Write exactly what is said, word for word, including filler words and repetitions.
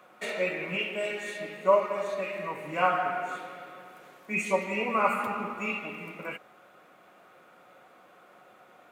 ερημίτες, οικιώτες και κοινοβιάτες πιστοποιούν αυτού του τύπου την